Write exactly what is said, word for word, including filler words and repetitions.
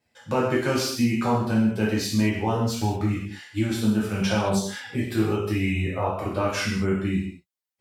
But because the content that is made once will be used on different channels, it will, the uh, production will be